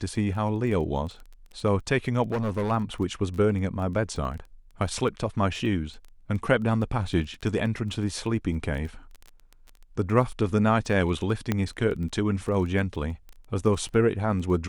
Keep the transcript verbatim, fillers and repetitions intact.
to see how Leo was, so taking up one of the lamps which was burning at my bedside, I slipped off my shoes and crept down the passage to the entrance of his sleeping cave. The draught of the night air was lifting his curtain to and fro gently, as though spirit hands were